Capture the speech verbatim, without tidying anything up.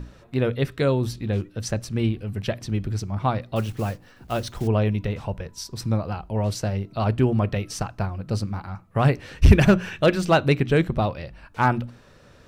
You know, if girls, you know, have said to me and rejected me because of my height, I'll just be like, oh, it's cool, I only date hobbits or something like that. Or I'll say, oh, I do all my dates sat down, it doesn't matter, right? You know, I'll just like make a joke about it. And